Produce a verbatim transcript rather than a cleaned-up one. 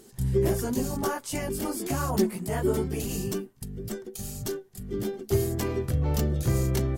as I knew my chance was gone, it could never be.